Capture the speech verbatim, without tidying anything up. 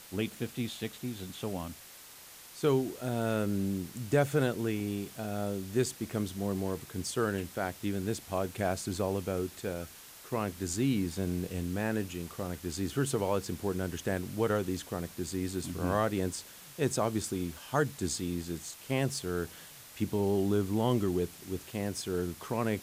late fifties, sixties, and so on? So um, definitely uh, this becomes more and more of a concern. In fact, even this podcast is all about uh, chronic disease and, and managing chronic disease. First of all, it's important to understand what are these chronic diseases for mm-hmm. our audience. It's obviously heart disease, it's cancer. People live longer with, with cancer, chronic